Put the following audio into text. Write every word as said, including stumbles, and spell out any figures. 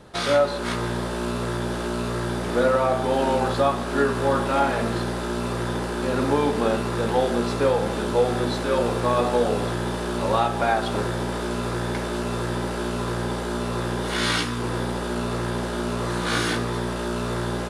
You're better off going over something three or four times in a movement than holding it still, because holding it still will cause holes a lot faster.